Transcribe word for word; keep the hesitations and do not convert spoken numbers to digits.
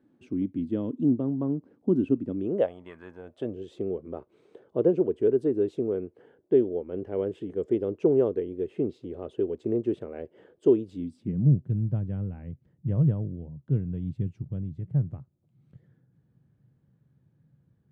属于比较硬邦邦，或者说比较敏感一点的政治新闻吧。哦，但是我觉得这则新闻对我们台湾是一个非常重要的一个讯息哈，所以我今天就想来做一集节目，跟大家来聊聊我个人的一些主观的一些看法。